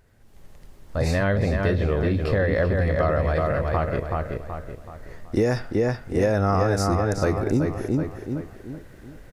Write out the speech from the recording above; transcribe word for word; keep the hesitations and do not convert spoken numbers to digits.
Like now everything's like digital. digital. We carry everything carry about our life in our pocket. pocket. pocket. Yeah, yeah, yeah. No, yeah, honestly, no, honestly, like, like, like, like, like